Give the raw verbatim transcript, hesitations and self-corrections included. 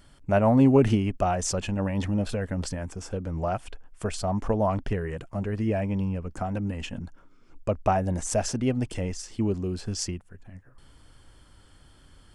Not only would he, by such an arrangement of circumstances, have been left for some prolonged period under the agony of a condemnation, but by the necessity of the case he would lose his seat for Tancred.